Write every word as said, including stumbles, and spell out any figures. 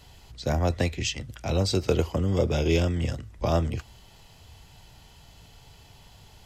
زحمت نکشین، الان ستاره خانم و بقیه هم میان، با هم میخونیم.